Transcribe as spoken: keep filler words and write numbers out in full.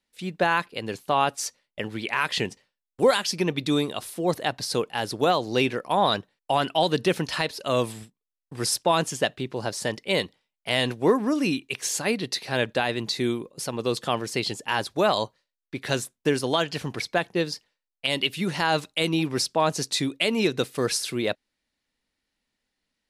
feedback and their thoughts and reactions. We're actually going to be doing a fourth episode as well later on, on all the different types of responses that people have sent in. And we're really excited to kind of dive into some of those conversations as well, because there's a lot of different perspectives. And if you have any responses to any of the first three episodes,